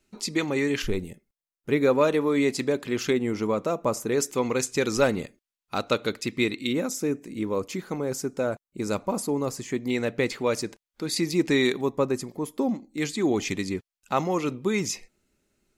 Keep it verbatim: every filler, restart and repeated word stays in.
Вот тебе мое решение. Приговариваю я тебя к лишению живота посредством растерзания. А так как теперь и я сыт, и волчиха моя сыта, и запаса у нас еще дней на пять хватит, то сиди ты вот под этим кустом и жди очереди. А может быть...